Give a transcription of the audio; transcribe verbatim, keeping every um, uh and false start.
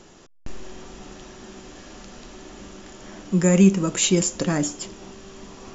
горит вообще страсть